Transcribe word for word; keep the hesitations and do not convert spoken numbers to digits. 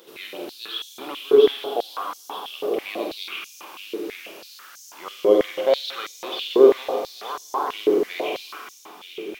in this universal form of communication. Your capacity is for information.